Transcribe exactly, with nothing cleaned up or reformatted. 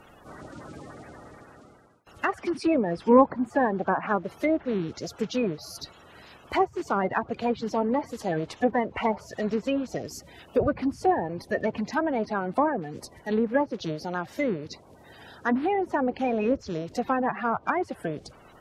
As consumers, we're all concerned about how the food we eat is produced. Pesticide applications are necessary to prevent pests and diseases, but we're concerned that they contaminate our environment and leave residues on our food. I'm here in San Michele, Italy, to find out how Isofruit